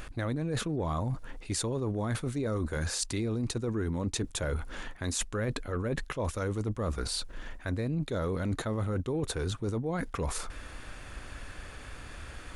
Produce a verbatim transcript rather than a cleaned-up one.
Now in a little while he saw the wife of the ogre steal into the room on tiptoe, and spread a red cloth over the brothers, and then go and cover her daughters with a white cloth.